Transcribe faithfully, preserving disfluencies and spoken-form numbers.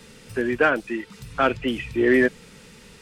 di tanti artisti, evidentemente